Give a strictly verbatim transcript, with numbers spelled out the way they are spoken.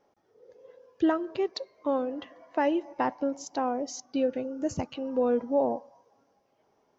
Plunkett earned five battle stars during the Second World War.